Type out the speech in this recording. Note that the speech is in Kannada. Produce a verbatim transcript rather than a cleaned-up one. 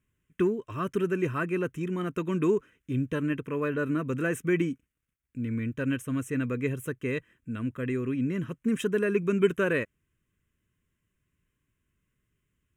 ಆತುರದಲ್ಲಿ ಹಾಗೆಲ್ಲ ತೀರ್ಮಾನ ತಗೊಂಡು ಇಂಟರ್ನೆಟ್ ಪ್ರೊವೈಡರ್ನ ಬದ್ಲಾಯಿಸ್ಬೇಡಿ. ನಿಮ್ ಇಂಟರ್ನೆಟ್ ಸಮಸ್ಯೆನ ಬಗೆಹರ್ಸಕ್ಕೆ ನಮ್ ಕಡೆಯೋರು ಇನ್ನೇನ್ ಹತ್ತ್ ನಿಮಿಷದಲ್ಲೇ ಅಲ್ಲಿಗ್ ಬಂದ್ಬಿಡ್ತಾರೆ.